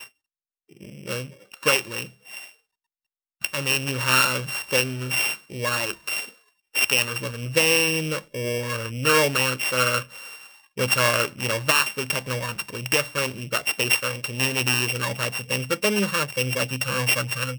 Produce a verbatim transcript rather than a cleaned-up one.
greatly. I mean, you have things like Scanners Live in Vain or Neuromancer, which are, you know, vastly technologically different. You've got spacefaring communities and all types of things. But then you have things like Eternal Sunshine